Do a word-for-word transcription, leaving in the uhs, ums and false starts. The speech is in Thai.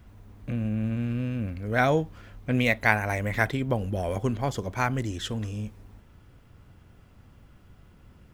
อืมแล้วมันมีอาการอะไรไหมครับที่บ่งบอกว่าคุณพ่อสุขภาพไม่ดีช่วงนี้